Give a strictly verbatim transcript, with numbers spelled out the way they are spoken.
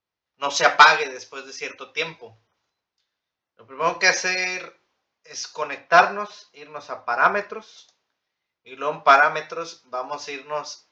no se apague después de cierto tiempo. Lo primero que hacer es conectarnos, irnos a parámetros, y luego en parámetros vamos a irnos